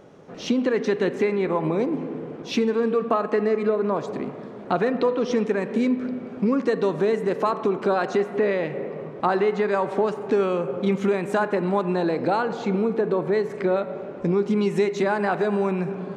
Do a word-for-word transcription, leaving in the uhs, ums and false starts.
și între cetățenii români și în rândul partenerilor noștri. Avem totuși între timp multe dovezi de faptul că aceste alegeri au fost influențate în mod nelegal și multe dovezi că în ultimii zece ani avem un